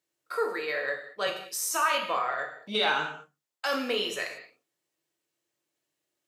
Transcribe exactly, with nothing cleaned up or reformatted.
career, like, sidebar. Yeah. Amazing.